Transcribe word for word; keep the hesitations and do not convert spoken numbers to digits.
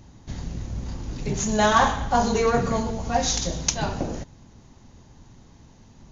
It's not a lyrical question. No.